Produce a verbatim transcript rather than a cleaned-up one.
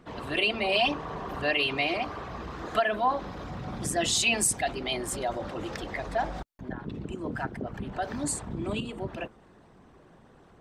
Vreme, vreme, prvo за женска димензија во политиката, на било каква припадност, но и во